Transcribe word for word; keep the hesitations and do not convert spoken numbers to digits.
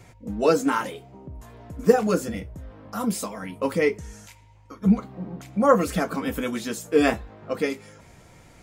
was not it. That wasn't it. I'm sorry, okay? Marvel versus. Capcom Infinite was just, eh, okay?